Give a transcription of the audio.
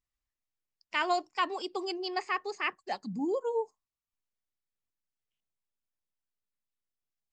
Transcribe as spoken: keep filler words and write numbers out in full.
Kalau kamu hitungin minus satu satu nggak keburu.